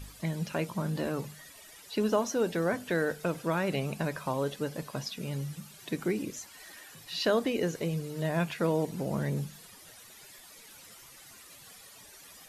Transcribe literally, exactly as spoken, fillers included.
and Taekwondo. She was also a director of riding at a college with equestrian degrees. Shelby is a natural-born